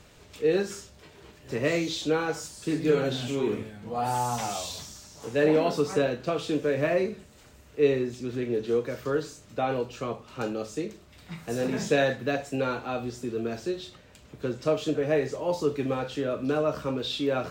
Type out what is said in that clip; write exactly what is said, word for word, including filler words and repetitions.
is Tehei Shnas Pidyon HaShvuyim. Wow. But then he also said Tavshin Pehei is, he was making a joke at first, Donald Trump Hanasi. And then he said, but that's not obviously the message, because Tavshin Pehei is also Gematria Melech HaMashiach